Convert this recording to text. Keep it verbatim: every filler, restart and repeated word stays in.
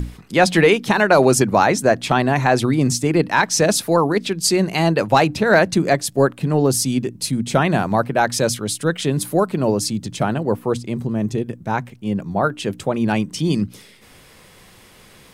Yesterday, Canada was advised that China has reinstated access for Richardson and Viterra to export canola seed to China. Market access restrictions for canola seed to China were first implemented back in March of twenty nineteen.